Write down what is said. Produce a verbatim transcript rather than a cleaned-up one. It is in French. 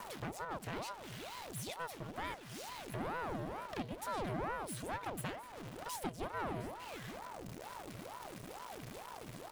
dans son étage. Si je me trompe pas, elle est souvent comme ça. C'est-à-dire...